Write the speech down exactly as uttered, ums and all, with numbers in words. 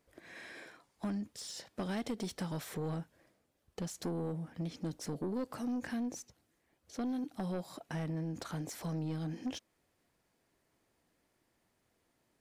Und bereite dich darauf vor, dass du nicht nur zur Ruhe kommen kannst, sondern auch einen transformierenden